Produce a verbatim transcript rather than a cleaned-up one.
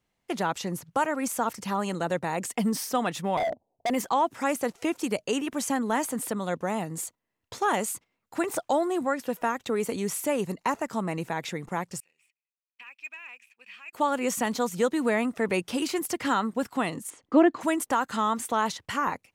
options, buttery soft Italian leather bags, and so much more. And is all priced at fifty to eighty percent less than similar brands. Plus, Quince only works with factories that use safe and ethical manufacturing practices. Pack your bags with high-quality essentials you'll be wearing for vacations to come with Quince. Go to quince.com slash pack